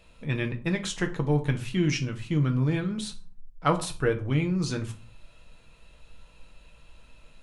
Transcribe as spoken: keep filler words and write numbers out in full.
In an inextricable confusion of human limbs, outspread wings and